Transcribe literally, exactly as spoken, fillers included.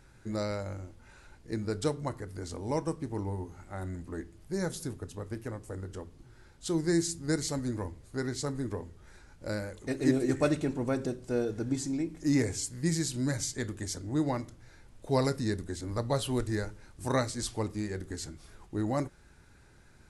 In the, in the job market, there's a lot of people who are unemployed. They have certificates, but they cannot find a job. So there's, there is something wrong. There is something wrong. Uh, and it, your party can provide that uh, the missing link? Yes, this is mass education. We want quality education. The buzzword here for us is quality education. We want